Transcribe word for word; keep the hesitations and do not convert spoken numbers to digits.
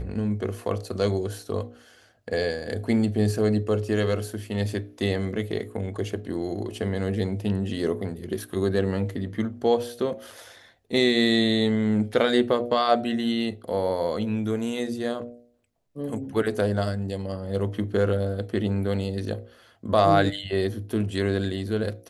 non per forza ad agosto, eh, quindi pensavo di partire verso fine settembre, che comunque c'è più, c'è meno gente in giro, quindi riesco a godermi anche di più il posto. E mh, tra le papabili ho Indonesia Mm, oppure Thailandia, ma ero più per, per Indonesia, Bali mm. e tutto il giro delle isolette.